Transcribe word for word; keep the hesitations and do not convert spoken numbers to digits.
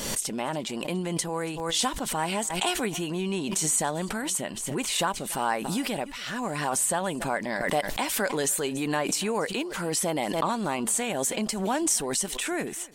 to managing inventory, Shopify has everything you need to sell in person. With Shopify, you get a powerhouse selling partner that effortlessly unites your in-person and online sales into one source of truth.